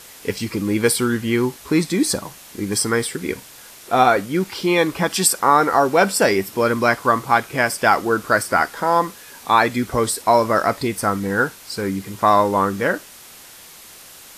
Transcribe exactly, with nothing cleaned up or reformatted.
If you can leave us a review, please do so. Leave us a nice review. Uh, you can catch us on our website. It's blood and black rum podcast dot wordpress dot com. I do post all of our updates on there, so you can follow along there.